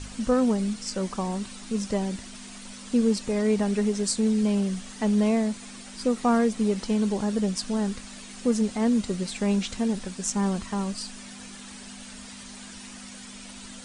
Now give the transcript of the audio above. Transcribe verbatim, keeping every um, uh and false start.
Berwin, so-called, was dead. He was buried under his assumed name, and there, so far as the obtainable evidence went, was an end to the strange tenant of the Silent House.